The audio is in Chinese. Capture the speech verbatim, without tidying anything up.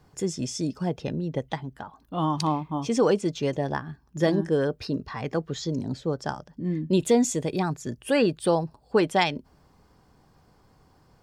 自己是一块甜蜜的蛋糕。哦，好好。其实我一直觉得啦，人格品牌都不是你能塑造的。嗯，你真实的样子最终会在